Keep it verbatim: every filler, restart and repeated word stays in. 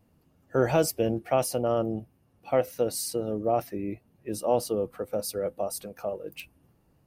Her husband, Prasannan Parthasarathi, is also a professor at Boston College.